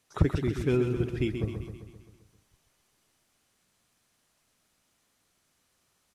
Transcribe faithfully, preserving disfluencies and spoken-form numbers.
quickly filled with people.